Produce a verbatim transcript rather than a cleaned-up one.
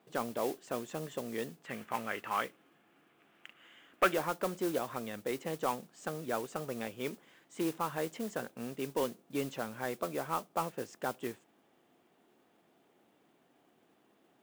撞到受傷送院，情況危殆。北約克今朝有行人被車撞，生有生命危險。事發喺清晨五點半，現場係北約克 Belfast 夾住